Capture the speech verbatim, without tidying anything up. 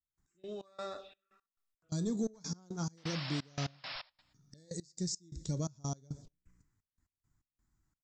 anigu waxaan ahay rabbiga ee iska siib kabahaaga